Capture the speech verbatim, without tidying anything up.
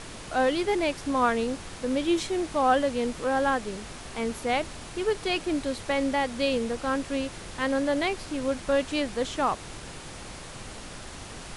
Early the next morning, the magician called again for Aladdin and said he would take him to spend that day in the country, and on the next he would purchase the shop.